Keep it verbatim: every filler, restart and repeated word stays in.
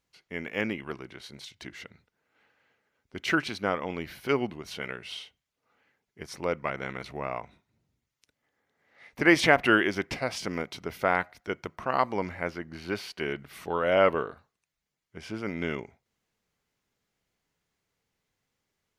in any religious institution. The church is not only filled with sinners, it's led by them as well. Today's chapter is a testament to the fact that the problem has existed forever. This isn't new.